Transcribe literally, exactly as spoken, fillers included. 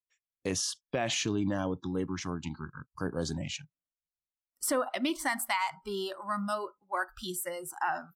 especially now with the labor shortage and Great Resignation. So it makes sense that the remote work pieces of